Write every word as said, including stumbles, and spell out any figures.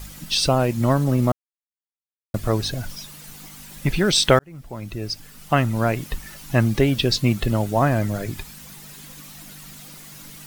Each side normally must be the process. If your starting point is, I'm right, and they just need to know why I'm right,